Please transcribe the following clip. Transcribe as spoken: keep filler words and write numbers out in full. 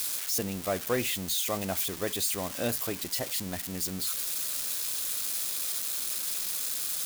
sending vibrations strong enough to register on earthquake detection mechanisms.